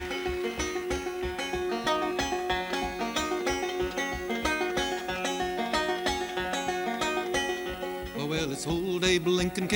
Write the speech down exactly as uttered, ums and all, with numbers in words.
Well, it's old Abe Lincoln